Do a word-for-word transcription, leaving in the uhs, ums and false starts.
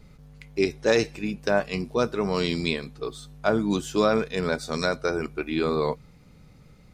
Está escrita en cuatro movimientos, algo usual en las sonatas del período.